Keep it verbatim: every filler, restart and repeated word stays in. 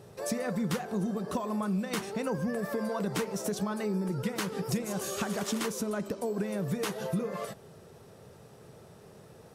To every rapper who been calling my name, ain't no room for more debate, that's my name in the game. Damn, I got you missing like the old Anvil. Look.